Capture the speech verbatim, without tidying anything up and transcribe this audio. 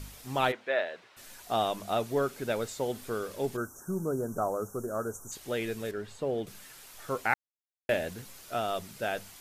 My Bed, um, a work that was sold for over two million dollars, where the artist displayed and later sold her actual bed um, that